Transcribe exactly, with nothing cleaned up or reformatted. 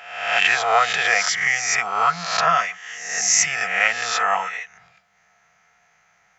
I just wanted to experience it one time and see the madness around it.